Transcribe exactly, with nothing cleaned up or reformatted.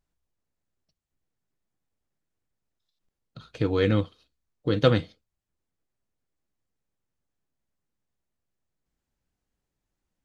Qué bueno. Cuéntame.